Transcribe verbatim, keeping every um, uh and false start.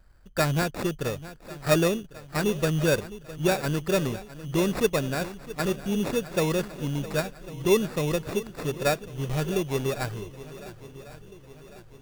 कान्हा क्षेत्र, हलोन आणि बंजर या अनुक्रमे दोनशे पन्नास आणि तीनशे चौरस किमीच्या दोन संरक्षित क्षेत्रात विभागले गेले आहे.